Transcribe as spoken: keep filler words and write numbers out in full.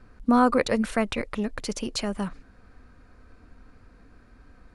Margaret and Frederick looked at each other.